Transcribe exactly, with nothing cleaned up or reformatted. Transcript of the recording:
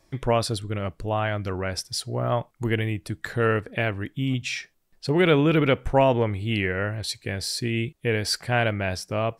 process we're going to apply on the rest as well. We're going to need to curve every edge. So we got a little bit of problem here. As you can see, it is kind of messed up.